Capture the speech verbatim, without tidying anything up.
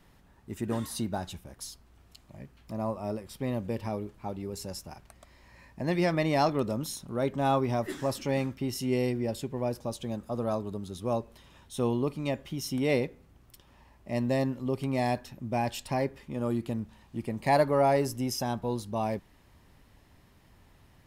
if you don't see batch effects, right? And I'll, I'll explain a bit how, how do you assess that. And then we have many algorithms. Right now we have clustering, P C A, we have supervised clustering and other algorithms as well. So looking at P C A and then looking at batch type, you know, you can, you can categorize these samples by